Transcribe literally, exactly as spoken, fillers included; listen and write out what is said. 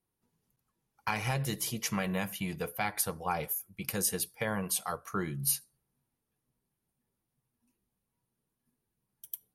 I had to teach my nephew the facts of life because his parents are prudes.